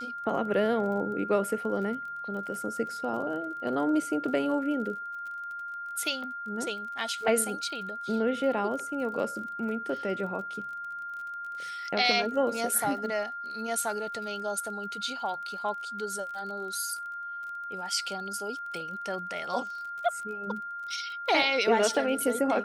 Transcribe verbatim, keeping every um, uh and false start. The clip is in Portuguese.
palavrão ou igual você falou, né? Conotação sexual, eu não me sinto bem ouvindo. Sim, né? Sim, acho que faz sentido. No geral, sim, eu gosto muito até de rock. É, é o que eu mais ouço. Minha sogra, minha sogra também gosta muito de rock. Rock dos anos, eu acho que é anos oitenta, o dela. Sim. É, eu exatamente acho que é esse rock